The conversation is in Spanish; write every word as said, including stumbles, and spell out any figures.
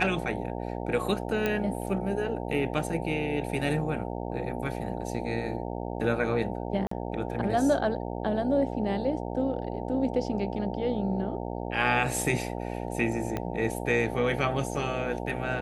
algo falla. Pero justo en yes. Full Metal eh, pasa que el final es bueno, es eh, buen final, así que te lo recomiendo. Ya. Que lo termines. Hablando, habl hablando de finales, tú, tú viste Shingeki no Kyojin, ¿no? Ah, sí, sí, sí, sí. Este fue muy famoso el tema